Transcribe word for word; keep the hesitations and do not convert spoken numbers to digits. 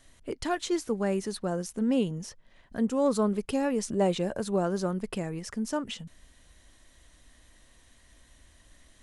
It touches the ways as well as the means, and draws on vicarious leisure as well as on vicarious consumption.